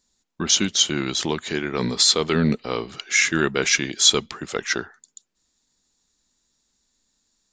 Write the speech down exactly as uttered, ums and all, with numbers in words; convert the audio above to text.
Rusutsu is located on the southern of Shiribeshi Subprefecture.